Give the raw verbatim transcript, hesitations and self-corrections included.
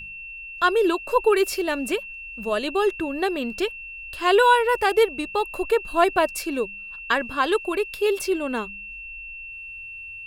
আমি লক্ষ্য করেছিলাম যে ভলিবল টুর্নামেন্টে খেলোয়াড়রা তাদের বিপক্ষকে ভয় পাচ্ছিল আর ভালো করে খেলছিল না।